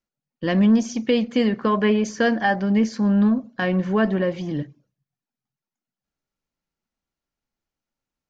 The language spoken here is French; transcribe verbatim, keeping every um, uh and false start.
La municipalité de Corbeil-Essonnes a donné son nom à une voie de la ville.